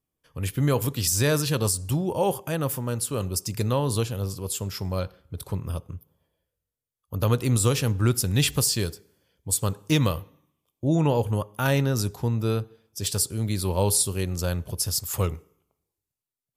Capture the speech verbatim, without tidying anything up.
Und ich bin mir auch wirklich sehr sicher, dass du auch einer von meinen Zuhörern bist, die genau solch eine Situation schon mal mit Kunden hatten. Und damit eben solch ein Blödsinn nicht passiert, muss man immer, ohne auch nur eine Sekunde, sich das irgendwie so rauszureden, seinen Prozessen folgen.